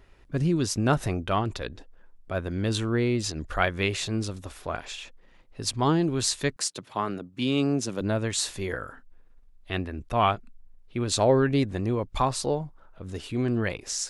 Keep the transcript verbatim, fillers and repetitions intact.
But he was nothing daunted by the miseries and privations of the flesh. His mind was fixed upon the beings of another sphere, and in thought he was already the new apostle of the human race.